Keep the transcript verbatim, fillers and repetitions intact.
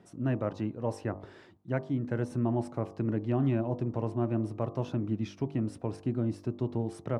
najbardziej Rosja. Jakie interesy ma Moskwa w tym regionie? O tym porozmawiam z Bartoszem Bieliszczukiem z Polskiego Instytutu Spraw